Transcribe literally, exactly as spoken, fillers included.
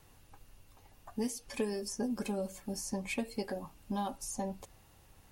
This proves that growth was centrifugal, not centripetal.